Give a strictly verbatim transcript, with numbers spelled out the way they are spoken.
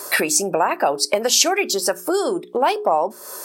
increasing blackouts, and the shortages of food, light bulb,